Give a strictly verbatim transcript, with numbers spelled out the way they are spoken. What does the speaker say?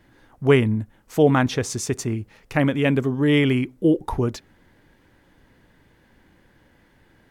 win for Manchester City came at the end of a really awkward